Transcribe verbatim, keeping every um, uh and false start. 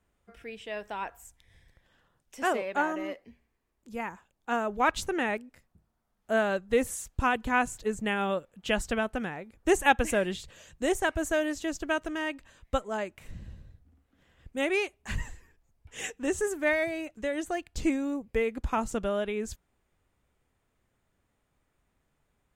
pre-show thoughts to oh, say about um, it. Yeah. Uh, watch the Meg. Uh, this podcast is now just about the Meg. This episode is this episode is just about the Meg, but like maybe this is very there's like two big possibilities.